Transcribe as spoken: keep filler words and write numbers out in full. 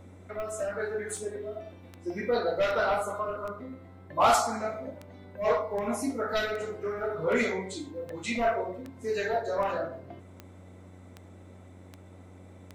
उसके बाद sanitiser use करेगा, सभी पर लगातार हाथ सफा रखा, मास्क पहनना और कौन सी प्रकार जो जो घड़ी होची या भोजी बात होती से जगह जमा जाना।